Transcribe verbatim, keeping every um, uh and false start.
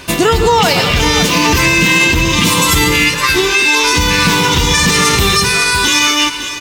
Другой.